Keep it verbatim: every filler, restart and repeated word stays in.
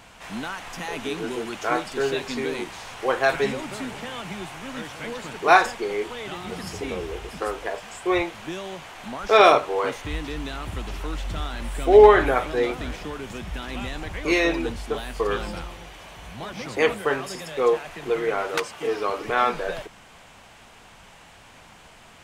Not tagging will retreat to second base. What happened last game? You see the strong cast swing. Oh boy! Four nothing in the first. And Francisco Liriano is on the mound. That's